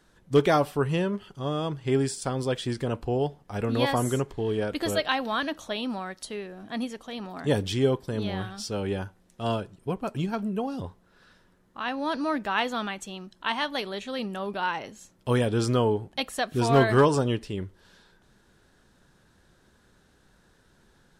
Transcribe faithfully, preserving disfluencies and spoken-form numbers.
look out for him. Um, Haley sounds like she's gonna pull. I don't know yes, if I'm gonna pull yet because but... like I want a Claymore too, and he's a Claymore. Yeah, Geo Claymore. Yeah. So yeah. Uh, what about you? Have Noelle. I want more guys on my team. I have like literally no guys. Oh yeah, there's no except there's for... no girls on your team.